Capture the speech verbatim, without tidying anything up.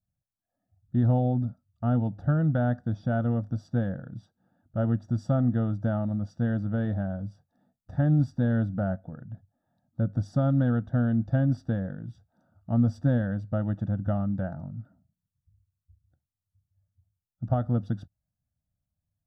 Behold, I will turn back the shadow of the stairs, by which the sun goes down on the stairs of Ahaz, ten stairs backward, that the sun may return ten stairs on the stairs by which it had gone down. Apocalypse